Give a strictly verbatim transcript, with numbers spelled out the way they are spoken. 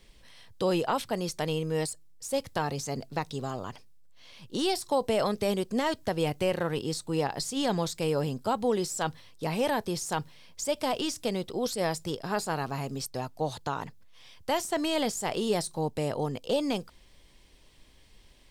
toi Afganistaniin myös sektaarisen väkivallan. I S K P on tehnyt näyttäviä terrori-iskuja shia-moskeijoihin Kabulissa ja Heratissa sekä iskenyt useasti Hazara-vähemmistöä kohtaan. Tässä mielessä I S K P on ennen